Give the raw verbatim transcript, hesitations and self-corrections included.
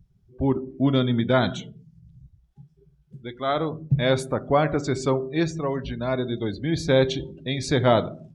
por unanimidade. Declaro esta quarta sessão extraordinária de dois mil e sete encerrada.